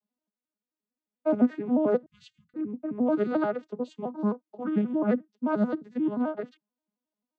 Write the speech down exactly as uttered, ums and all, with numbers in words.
أنا في مواد اللغة اللي عرفت بصمجها كل المواد ما عدا الفيديو أنا عرفت